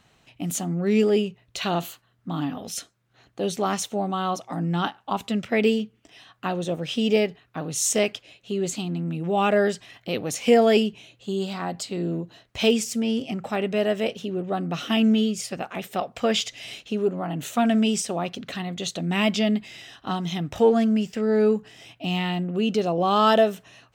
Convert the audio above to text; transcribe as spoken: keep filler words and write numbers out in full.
and some really tough miles. Those last four miles are not often pretty. I was overheated. I was sick. He was handing me waters. It was hilly. He had to pace me in quite a bit of it. He would run behind me so that I felt pushed. He would run in front of me so I could kind of just imagine um, him pulling me through. And we did a lot of